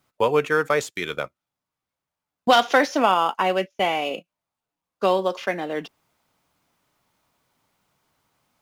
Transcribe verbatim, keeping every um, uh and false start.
what would your advice be to them? Well, first of all, I would say go look for another